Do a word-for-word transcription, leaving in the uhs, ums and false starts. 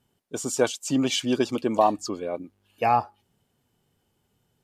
ist es ja ziemlich schwierig, mit dem warm zu werden. Ja.